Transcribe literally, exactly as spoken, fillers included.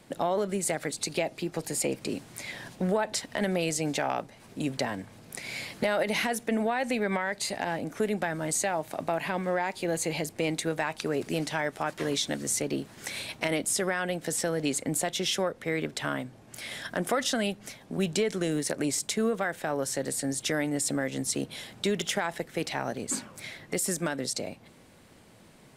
all of these efforts to get people to safety. What an amazing job you've done. Now, it has been widely remarked, uh, including by myself, about how miraculous it has been to evacuate the entire population of the city and its surrounding facilities in such a short period of time. Unfortunately, we did lose at least two of our fellow citizens during this emergency due to traffic fatalities. This is Mother's Day.